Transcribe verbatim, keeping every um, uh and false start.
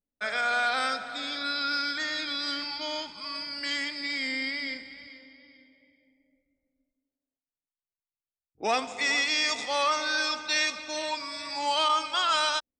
وفي خلقكم وما